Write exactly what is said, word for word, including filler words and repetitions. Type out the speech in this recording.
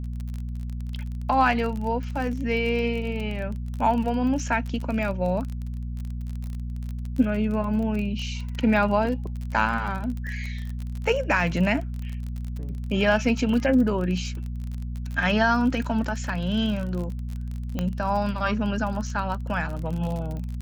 Olha, eu vou fazer. Vamos almoçar aqui com a minha avó. Nós vamos. Que minha avó tá. Tem idade, né? Sim. E ela sente muitas dores. Aí ela não tem como tá saindo. Então nós vamos almoçar lá com ela. Vamos